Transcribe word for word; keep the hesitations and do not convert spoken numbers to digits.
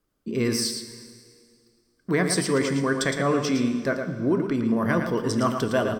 is we have a situation where technology that would be more helpful is not developed.